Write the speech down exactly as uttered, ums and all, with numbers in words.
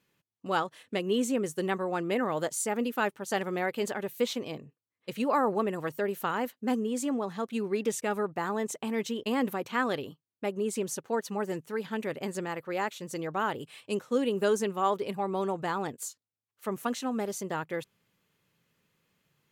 Well, magnesium is the number one mineral that seventy-five percent of Americans are deficient in. If you are a woman over thirty-five, magnesium will help you rediscover balance, energy, and vitality. Magnesium supports more than three hundred enzymatic reactions in your body, including those involved in hormonal balance. From functional medicine doctors